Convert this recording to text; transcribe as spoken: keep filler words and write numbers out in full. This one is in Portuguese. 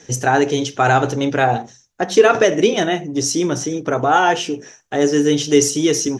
estrada que a gente parava também para atirar pedrinha, né? De cima, assim, para baixo. Aí às vezes a gente descia, assim,